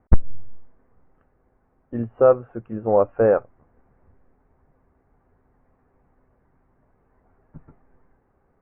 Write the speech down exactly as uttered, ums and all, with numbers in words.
Ils savent ce qu'ils ont à faire.